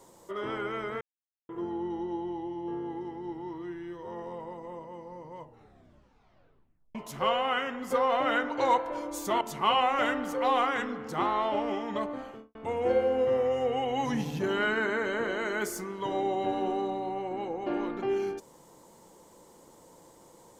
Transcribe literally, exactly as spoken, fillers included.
Sometimes I'm up, sometimes I'm down. Oh, yes, Lord.